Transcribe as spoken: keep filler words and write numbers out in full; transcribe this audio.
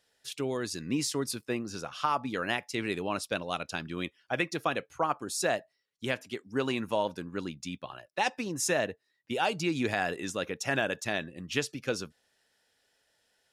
stores and these sorts of things as a hobby or an activity they want to spend a lot of time doing. I think to find a proper set, you have to get really involved and really deep on it. That being said, the idea you had is like a ten out of ten. And just because of